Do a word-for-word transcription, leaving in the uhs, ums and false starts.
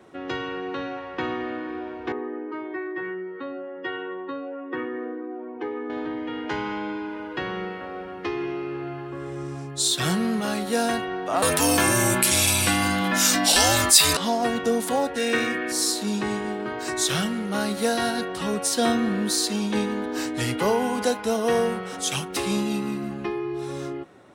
想買一把寶劍，可切開到火的線，想買一套針線，彌補得到昨天。